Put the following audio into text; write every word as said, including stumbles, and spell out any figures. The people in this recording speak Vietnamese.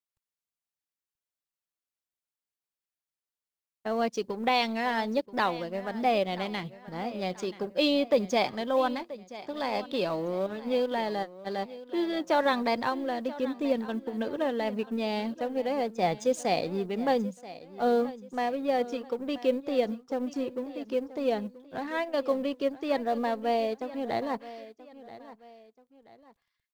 Đâu ơi, chị cũng đang á, nhức đầu về cái vấn đề này đây này. Đấy, nhà chị cũng y tình trạng đấy luôn đấy. Tức là kiểu như là là là cứ cho rằng đàn ông là đi kiếm tiền, còn phụ nữ là làm việc nhà, trong khi đấy là chả chia sẻ gì với mình. Ừ, mà bây giờ chị cũng đi kiếm tiền, chồng chị cũng đi kiếm tiền, rồi hai người cùng đi kiếm tiền rồi mà về, trong khi đấy là